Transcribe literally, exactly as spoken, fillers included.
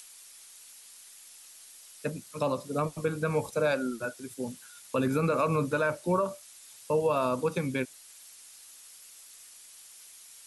غلط، جراهام بيل ده مخترع التليفون، والكسندر ارنولد ده لاعب كوره، هو جوتنبرج.